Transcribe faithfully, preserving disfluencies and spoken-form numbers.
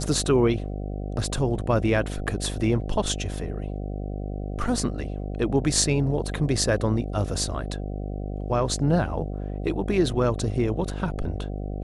the story as told by the advocates for the imposture theory. Presently, it will be seen what can be said on the other side, whilst now it will be as well to hear what happened